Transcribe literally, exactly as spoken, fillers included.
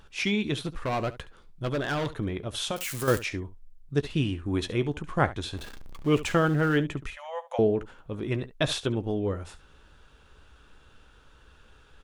She is the product of an alchemy of such virtue that he who is able to practice it will turn her into pure gold of inestimable worth.